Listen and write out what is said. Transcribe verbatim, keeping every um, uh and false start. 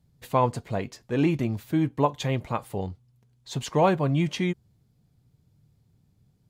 Farm to Plate, the leading food blockchain platform. Subscribe on YouTube.